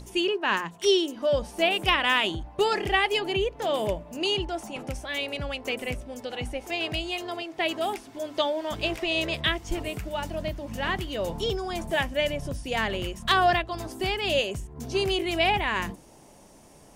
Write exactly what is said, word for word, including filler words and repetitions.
Silva y José Garay por Radio Grito mil doscientos A M, noventa y tres punto tres F M y el noventa y dos punto uno F M H D cuatro de tu radio y nuestras redes sociales. Ahora con ustedes, Jimmy Rivera.